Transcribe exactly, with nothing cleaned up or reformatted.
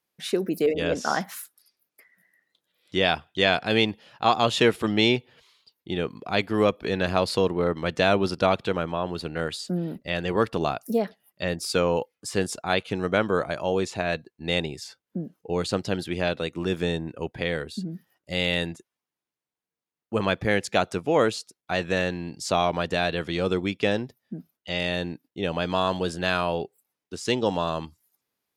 she'll be doing yes. in life. Yeah, yeah. I mean, I'll, I'll share for me. You know, I grew up in a household where my dad was a doctor, my mom was a nurse, mm. and they worked a lot. Yeah. And so since I can remember, I always had nannies, mm. or sometimes we had like live-in au pairs. Mm-hmm. And when my parents got divorced, I then saw my dad every other weekend. Mm. And, you know, my mom was now the single mom